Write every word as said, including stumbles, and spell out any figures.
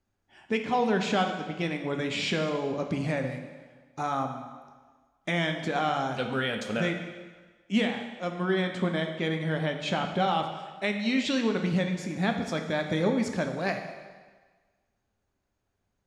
They call their shot at the beginning where they show a beheading. Um, and uh, of Marie Antoinette. They, yeah, of Marie Antoinette getting her head chopped off. And usually when a beheading scene happens like that, they always cut away.